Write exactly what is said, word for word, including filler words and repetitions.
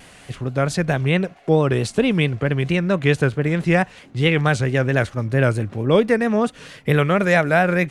disfrutarse también por streaming, permitiendo que esta experiencia llegue más allá de las fronteras del pueblo. Hoy tenemos el honor de hablar